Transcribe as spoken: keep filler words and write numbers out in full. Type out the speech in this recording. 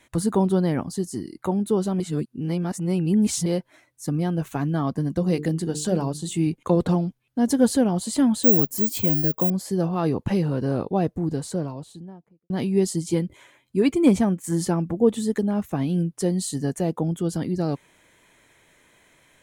不是工作内容，是指工作上面有一些什么样的烦恼等等，都可以跟这个社劳师去沟通。那这个社劳师像是我之前的公司的话，有配合的外部的社劳师，那可以跟他预约时间，有一点点像咨商，不过就是跟他反映真实的在工作上遇到的